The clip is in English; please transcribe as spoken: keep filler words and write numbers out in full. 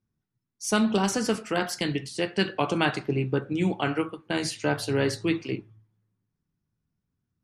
Some classes of traps can be detected automatically, but new unrecognized traps arise quickly.